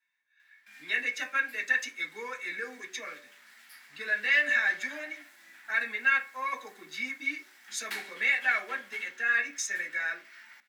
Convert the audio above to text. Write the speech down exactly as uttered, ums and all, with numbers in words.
ñande capanɗe tati e goo e lewru colde gila nden ha joni arminat o koko jiiɓi sabu ko meeɗa wadde e tarik Sénégal